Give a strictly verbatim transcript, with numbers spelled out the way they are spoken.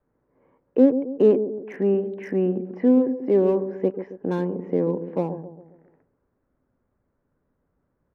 eight eight three three two zero six nine zero four.